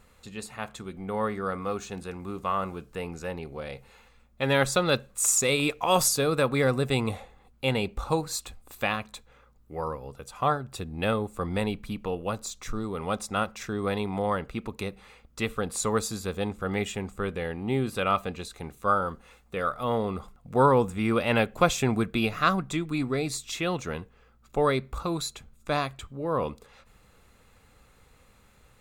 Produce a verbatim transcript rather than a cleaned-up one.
to just have to ignore your emotions and move on with things anyway. And there are some that say also that we are living in a post-fact world. It's hard to know for many people what's true and what's not true anymore, and people get different sources of information for their news that often just confirm their own worldview. And a question would be, how do we raise children for a post-fact world?